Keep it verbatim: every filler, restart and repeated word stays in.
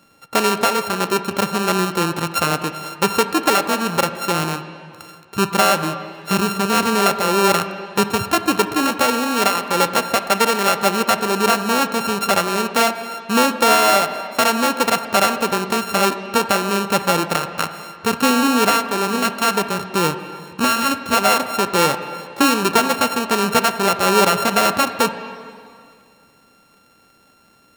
con il quale siamo tutti profondamente intrecciati, e se tutta la tua vibrazione ti trovi a ritornare nella paura e ti aspetti che prima o poi un miracolo possa accadere nella tua vita, te lo dirò molto sinceramente, molto, sarò molto trasparente con te, sei totalmente fuori tratta, perché il miracolo non accade per te, ma attraverso te. Quindi quando fai sintonia sulla paura, se dalla parte